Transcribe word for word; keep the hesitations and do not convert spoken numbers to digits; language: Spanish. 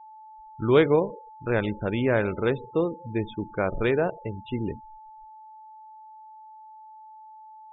Luego realizaría el resto de su carrera en Chile.